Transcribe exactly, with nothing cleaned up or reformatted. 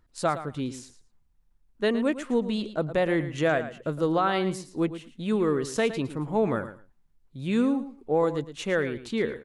Socrates. Then which will be a better judge of the lines which you were reciting from Homer, you or the charioteer?